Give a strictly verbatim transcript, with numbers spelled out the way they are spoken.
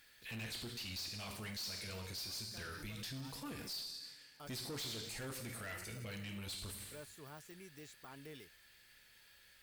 and expertise in offering psychedelic-assisted therapy to clients. These courses are carefully crafted by Numinous professors.